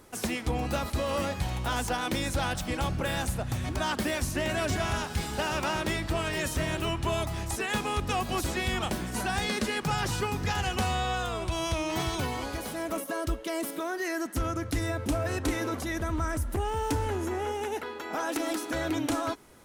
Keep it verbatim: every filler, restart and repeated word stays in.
A segunda foi as amizades que não presta. Na terceira eu já tava me conhecendo um pouco. Cê voltou por cima, saí de baixo um cara novo. Porque cê gosta do que é escondido, tudo que é proibido te dá mais prazer. A gente terminou.